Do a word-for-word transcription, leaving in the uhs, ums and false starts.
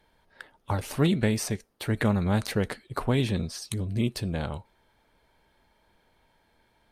are three basic trigonometric equations you'll need to know.